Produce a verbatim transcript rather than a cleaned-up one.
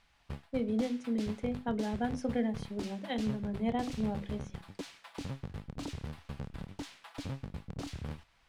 Evidentemente hablaban sobre la ciudad en una manera que no apreciaba.